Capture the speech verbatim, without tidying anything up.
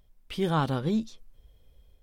pirateri